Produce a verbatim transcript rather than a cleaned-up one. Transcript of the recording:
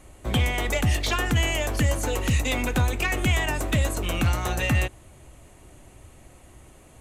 Небе шальные птицы, им бы только не